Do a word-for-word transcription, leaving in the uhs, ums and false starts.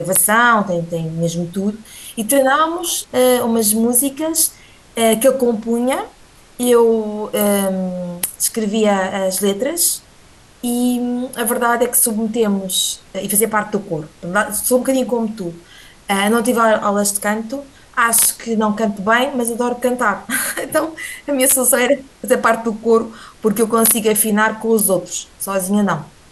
gravação, tem, tem mesmo tudo. E treinámos eh, umas músicas eh, que ele compunha, eu ehm, escrevia as letras e hum, a verdade é que submetemos eh, e fazia parte do coro. Sou um bocadinho como tu. Ah, não tive au- aulas de canto, acho que não canto bem, mas adoro cantar. Então a minha solução era fazer parte do coro porque eu consigo afinar com os outros, sozinha não.